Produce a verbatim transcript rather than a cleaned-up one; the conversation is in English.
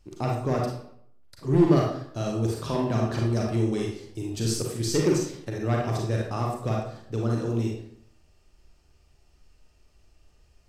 I've got Rima uh, with Calm Down coming up your way in just a few seconds, and then right after that I've got the one and only